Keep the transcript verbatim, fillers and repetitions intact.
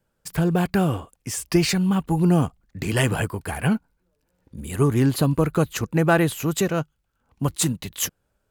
स्थलबाट स्टेसनमा पुग्न ढिलाइ भएको कारण मेरो रेल सम्पर्क छुट्नेबारे सोचेर म चिन्तित छु।